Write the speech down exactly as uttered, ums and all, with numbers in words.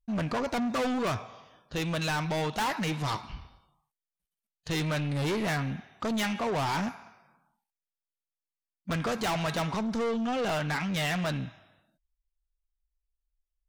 mình có cái tâm tu rồi thì mình làm Bồ Tát niệm Phật, thì mình nghĩ rằng có nhân có quả. Mình có chồng mà chồng không thương, nói lời nặng nhẹ mình,